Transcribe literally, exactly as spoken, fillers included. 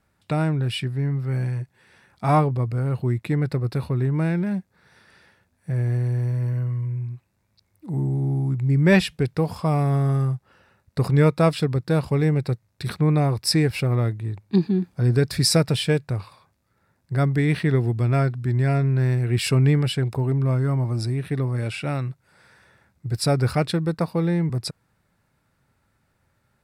שתיים ל-שבעים וארבע בערך, הוא הקים את הבתי חולים האלה. הוא מימש בתוך התוכניות אב של בתי החולים את התכנון הארצי, אפשר להגיד, mm-hmm. על ידי תפיסת השטח. גם באיכילוב הוא בנה את בניין ראשוני, מה שהם קוראים לו היום, אבל זה איכילוב הישן, בצד אחד של בית החולים, בצד...